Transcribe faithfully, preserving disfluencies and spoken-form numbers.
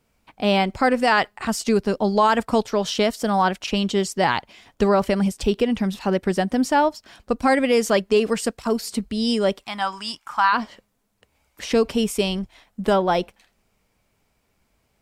And part of that has to do with a lot of cultural shifts and a lot of changes that the royal family has taken in terms of how they present themselves. But part of it is like they were supposed to be like an elite class showcasing the like